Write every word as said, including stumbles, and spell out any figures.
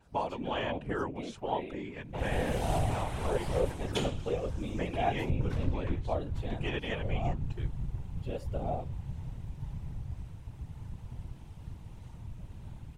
Bottomland here was swampy and bad, making it a good place to get an enemy into. Just uh,